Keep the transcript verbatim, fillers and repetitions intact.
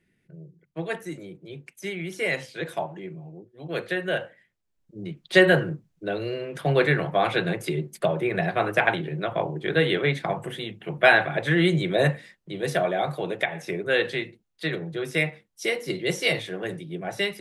嗯，不过基你你基于现实考虑嘛，我如果真的你真的能通过这种方式能解搞定男方的家里人的话，我觉得也未尝不是一种办法。至于你们你们小两口的感情的这这种，就先先解决现实问题嘛，先